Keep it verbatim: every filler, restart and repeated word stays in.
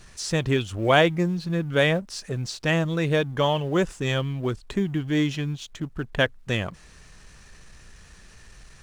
sent his wagons in advance, and Stanley had gone with them with two divisions to protect them.